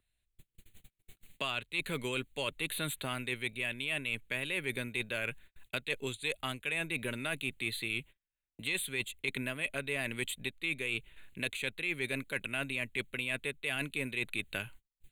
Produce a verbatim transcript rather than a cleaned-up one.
ਭਾਰਤੀ ਖਗੋਲ ਭੌਤਿਕ ਸੰਸਥਾਨ ਦੇ ਵਿਗਿਆਨੀਆਂ ਨੇ ਪਹਿਲੇ ਵਿਘਨ ਦੀ ਦਰ ਅਤੇ ਉਸਦੇ ਅੰਕੜਿਆਂ ਦੀ ਗਣਨਾ ਕੀਤੀ ਸੀ, ਜਿਸ ਵਿੱਚ ਇੱਕ ਨਵੇਂ ਅਧਿਐਨ ਵਿੱਚ ਦਿੱਤੀ ਗਈ ਨਕਸ਼ੱਤਰੀ ਵਿਘਨ ਘਟਨਾ ਦੀਆਂ ਟਿੱਪਣੀਆਂ 'ਤੇ ਧਿਆਨ ਕੇਂਦਰਿਤ ਕੀਤਾ।